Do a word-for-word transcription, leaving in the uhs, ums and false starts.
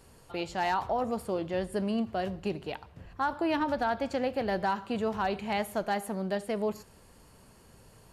पेश आया और वो सोल्जर जमीन पर गिर गया। आपको यहाँ बताते चले कि लद्दाख की जो हाइट है सतह समुंदर से वो